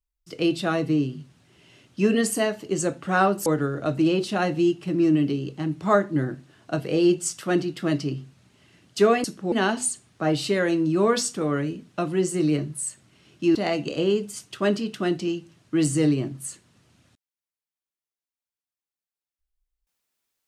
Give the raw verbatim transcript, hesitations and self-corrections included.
H I V. UNICEF is a proud supporter of the H I V community and partner of AIDS twenty twenty. Join support us by sharing your story of resilience. You tag AIDS twenty twenty Resilience.